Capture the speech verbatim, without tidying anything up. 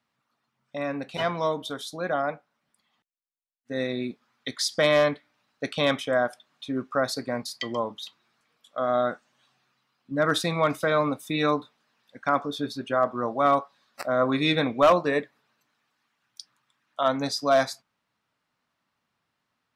and the cam lobes are slid on, they expand the camshaft to press against the lobes. Uh, never seen one fail in the field. Accomplishes the job real well. Uh, we've even welded on this last